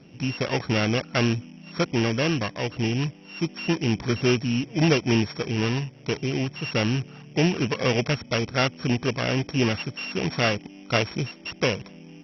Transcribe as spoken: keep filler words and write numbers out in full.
diese Aufnahme am vierten November aufnehmen, sitzen in Brüssel die UmweltministerInnen der E U zusammen, um über Europas Beitrag zum globalen Klimaschutz zu entscheiden. Reichlich spät.